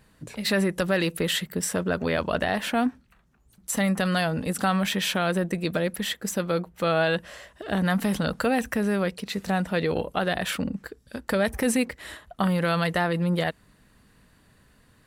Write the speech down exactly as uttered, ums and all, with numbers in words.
És ez itt a belépési küszöb legújabb adása. Szerintem nagyon izgalmas, és az eddigi belépési küszöbökből nem feltétlenül következő, vagy kicsit rendhagyó adásunk következik, amiről majd Dávid mindjárt